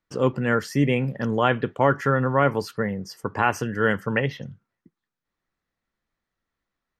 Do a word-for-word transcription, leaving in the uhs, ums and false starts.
open-air seating and live departure and arrival screens for passenger information.